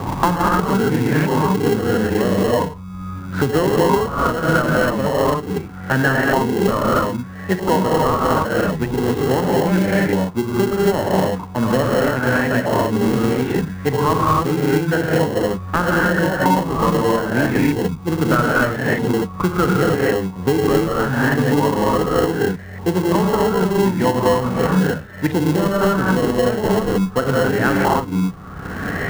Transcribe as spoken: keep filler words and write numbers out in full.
which is not but in reality